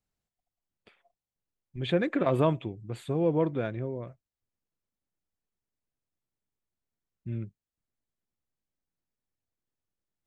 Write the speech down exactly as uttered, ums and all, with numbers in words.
مش هننكر عظمته، بس هو برضه يعني هو. مم.